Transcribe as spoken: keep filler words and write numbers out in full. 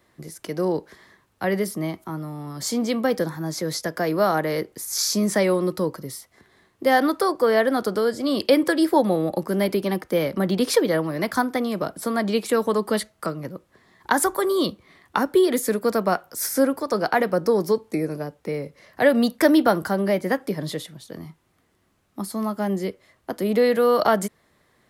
ですけど、あれですね、あの新人バイトの話をした回はあれ審査用のトークです。で、あのトークをやるのと同時にエントリーフォームも送んないといけなくて、まあ履歴書みたいなもんよね、簡単に言えば。そんな履歴書ほど詳しく書くけど、あそこにアピールする言葉することがあればどうぞっていうのがあって、あれをみっかみばん考えてたっていう話をしましたね。まあそんな感じ。あといろいろあ